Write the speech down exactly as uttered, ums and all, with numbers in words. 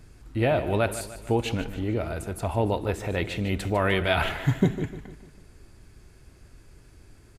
Yeah, well, that's fortunate for you guys. It's a whole lot less headaches you need to worry about.